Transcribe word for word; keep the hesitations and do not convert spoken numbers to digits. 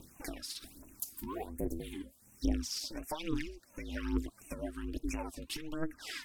Yes. More good to hear. Yes. And finally, we have the Reverend Jonathan Kinberg,